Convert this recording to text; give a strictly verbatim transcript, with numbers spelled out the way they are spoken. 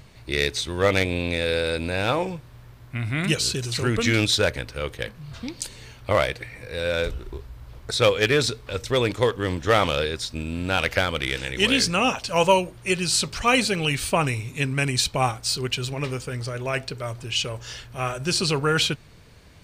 It's running uh, now? Mm-hmm. Yes, it is through open. June second. Okay. Mm-hmm. All right. Uh, so it is a thrilling courtroom drama. It's not a comedy in any way. It is not, although it is surprisingly funny in many spots, which is one of the things I liked about this show. Uh, this is a rare situation.